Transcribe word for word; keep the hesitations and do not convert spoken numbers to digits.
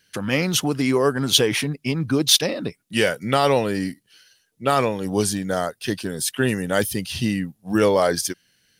remains with the organization in good standing. Yeah, not only not only was he not kicking and screaming, I think he realized it